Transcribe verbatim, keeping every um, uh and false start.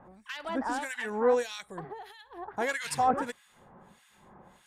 I went this up. Is gonna be really awkward. I gotta go talk to the